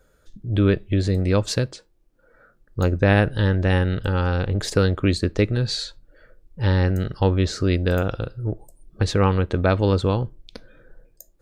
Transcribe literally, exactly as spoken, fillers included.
do it using the offset like that, and then uh, still increase the thickness, and obviously the mess around with the bevel as well.